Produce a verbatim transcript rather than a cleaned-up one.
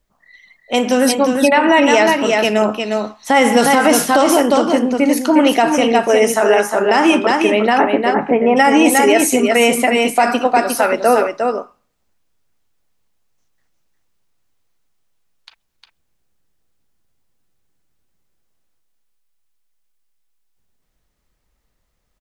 Entonces, ¿con Entonces, quién ¿con quién hablarías? hablarías? Porque no, Porque no, sabes, lo ¿sabes? Lo sabes todo, sabes todo, entonces no entonces tienes no tienes comunicación ni comunicación puedes ni hablar puedes con hablar nadie, con porque no nadie, hay porque nada no hay que te nada que te enseñe nadie, enseñe sería nadie, sería siempre ese siempre ese antipático que lo antipático que sabe lo sabe todo. todo.